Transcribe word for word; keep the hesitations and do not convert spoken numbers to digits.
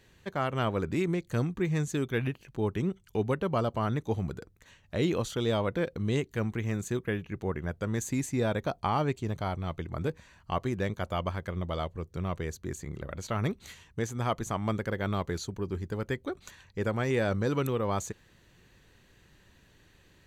කාරණාවලදී මේ කම්ප්‍රිහෙන්සිව් credit reporting ඔබට බලපාන්නේ කොහොමද? ඇයි ඔස්ට්‍රේලියාවට මේ කම්ප්‍රිහෙන්සිව් ක්‍රෙඩිට් රිපෝටිං නැත්නම් මේ සී සී ආර් එක ආවේ කියන කාරණාව පිළිබඳ අපි දැන් කතා බහ කරන්න බලාපොරොත්තු වෙනවා අපේ එස් බී එස් සිංහල වැඩසටහනෙන්. මේ සඳහා අපි සම්බන්ධ කරගන්නවා අපේ සුපුරුදු හිතවතෙක්ව. ඒ තමයි මෙල්බන් නුවර වාසී